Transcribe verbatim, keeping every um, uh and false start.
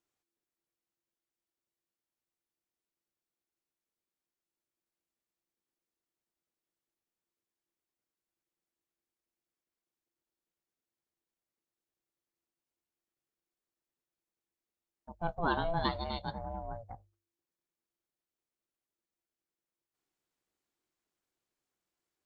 খুব আনন্দ লাগে না কথাগুলো বলতে।